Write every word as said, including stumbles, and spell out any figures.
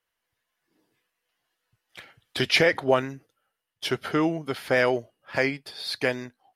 To check one, to pull the fell hide skin